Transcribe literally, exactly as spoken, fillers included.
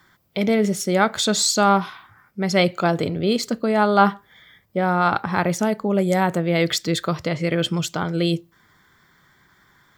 Edellisessä jaksossa me seikkailtiin Viistokujalla ja Harry sai kuulla jäätäviä yksityiskohtia Sirius Mustaan liittyen.